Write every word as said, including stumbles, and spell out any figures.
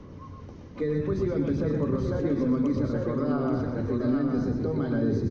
que después iba a empezar por Rosario, como aquí se recordaba, finalmente se toma la decisión.